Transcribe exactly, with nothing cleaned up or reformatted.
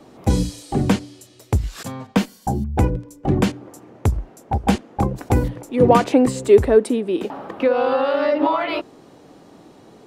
You're watching Stuco T V. Good morning.